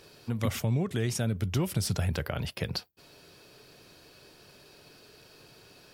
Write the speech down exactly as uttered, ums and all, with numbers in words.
vermutlich seine Bedürfnisse dahinter gar nicht kennt.